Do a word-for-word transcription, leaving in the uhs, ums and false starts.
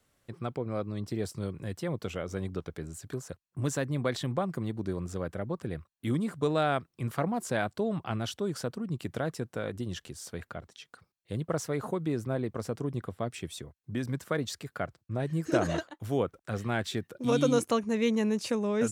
Это напомнило одну интересную тему, тоже за анекдот опять зацепился. Мы с одним большим банком, не буду его называть, работали, и у них была информация о том, а на что их сотрудники тратят денежки со своих карточек. И они про свои хобби знали, про сотрудников вообще все. Без метафорических карт. На одних данных. Вот, значит... Вот и... оно, столкновение началось.